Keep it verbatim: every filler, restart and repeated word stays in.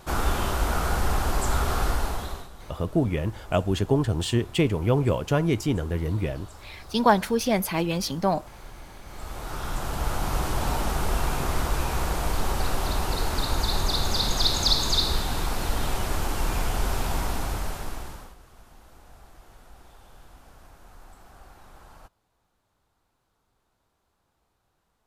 和雇员，而不是工程师这种拥有专业技能的人员。尽管出现裁员行动，